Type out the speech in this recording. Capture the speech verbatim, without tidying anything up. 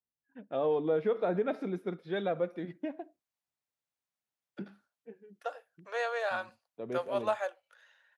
آه والله شُفت أهي دي نفس الاستراتيجية اللي هبَتّ بيها. طيب، مِيَّة، مِيَّة يا عم. إمم، طَب طَب اسأل والله أنت. حلو.